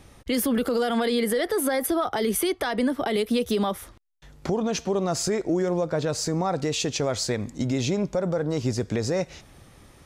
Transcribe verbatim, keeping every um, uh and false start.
Республика Гларанвали, Елизавета Зайцева, Алексей Табинов, Олег Якимов. Пурныш пурнасы уйырлы качасы мар деші чывашсы. Игежин пір-біріне хизеплезе